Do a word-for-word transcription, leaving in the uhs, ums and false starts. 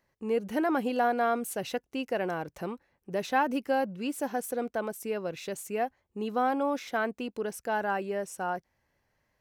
निर्धनमहिलानां सशक्तीकरणार्थं दशाधिक द्विसहस्रं तमस्य वर्षस्य निवानो शान्ति पुरस्काराय सा